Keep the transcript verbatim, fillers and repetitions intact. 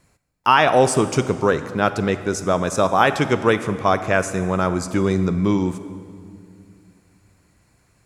I also took a break, not to make this about myself. I took a break from podcasting when I was doing the move